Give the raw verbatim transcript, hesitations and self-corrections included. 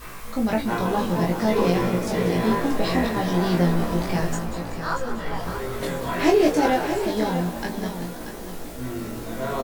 عليكم ورحمة الله وبركاته يا أهلا وسهلا بكم بحلقة جديدة من بودكاست. هل يا ترى اليوم أتنقل